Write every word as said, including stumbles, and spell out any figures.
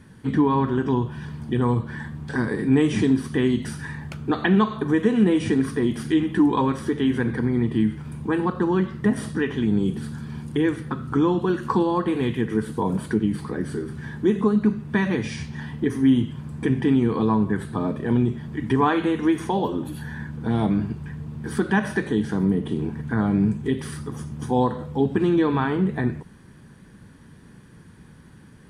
into our little, you know, uh, nation states, not, and not within nation states, into our cities and communities, when what the world desperately needs is a global coordinated response to these crises. We're going to perish if we continue along this path. I mean, divided we fall. Um, so that's the case I'm making. Um, it's for opening your mind and